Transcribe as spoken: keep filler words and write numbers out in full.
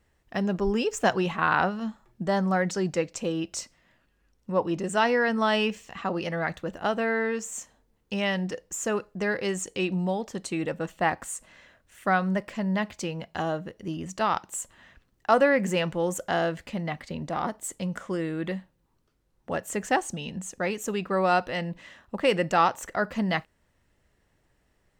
And the beliefs that we have then largely dictate what we desire in life, how we interact with others. And so there is a multitude of effects from the connecting of these dots. Other examples of connecting dots include what success means, right? So we grow up and, okay, the dots are connected.